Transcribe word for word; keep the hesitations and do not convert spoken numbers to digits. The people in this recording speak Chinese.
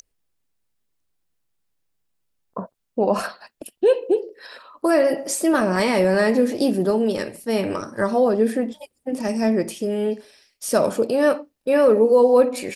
我我感觉喜马拉雅原来就是一直都免费嘛，然后我就是最近才开始听小说，因为因为如果我只